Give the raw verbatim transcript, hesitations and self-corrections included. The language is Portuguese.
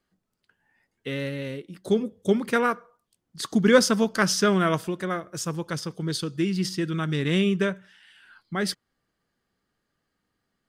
É, e como, como que ela descobriu essa vocação, né? Ela falou que ela, essa vocação começou desde cedo na merenda, mas